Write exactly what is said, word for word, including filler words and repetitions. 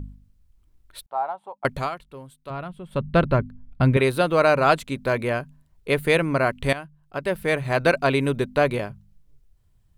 ਸਤਾਰਾਂ ਸੌ ਅਠਾਹਠ ਤੋਂ ਸਤਾਰਾਂ ਸੌ ਸੱਤਰ ਤੱਕ ਅੰਗਰੇਜ਼ਾਂ ਦੁਆਰਾ ਰਾਜ ਕੀਤਾ ਗਿਆ, ਇਹ ਫਿਰ ਮਰਾਠਿਆਂ ਅਤੇ ਫਿਰ ਹੈਦਰ ਅਲੀ ਨੂੰ ਦਿੱਤਾ ਗਿਆ।